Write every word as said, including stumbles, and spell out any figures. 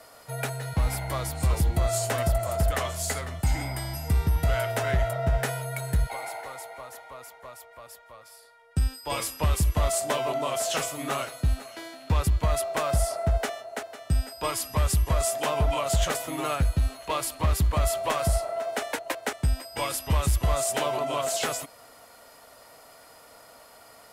Bus, bus, bus, bus, bus, bus, bus, seventeen, bad faith. Bus, bus, bus, bus, bus, bus, bus. Bus, bus, bus, love and lust, just a nut. Bus, bus, bus. Bus, bus, bus, love and lust, trust a nut. Bus, bus, bus, bus. Bus, bus, bus, love and lust, trust a nut.